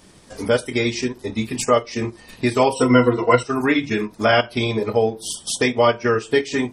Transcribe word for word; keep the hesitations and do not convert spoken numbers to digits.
investigation and deconstruction. He is also a member of the Western Region Lab Team and holds statewide jurisdiction